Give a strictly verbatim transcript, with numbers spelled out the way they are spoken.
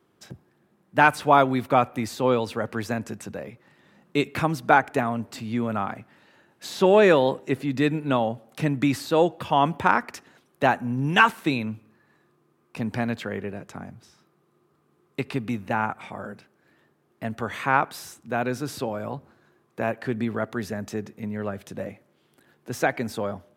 That's why we've got these soils represented today. It comes back down to you and I. Soil, if you didn't know, can be so compact that nothing can penetrate it at times. It could be that hard. And perhaps that is a soil that could be represented in your life today. The second soil,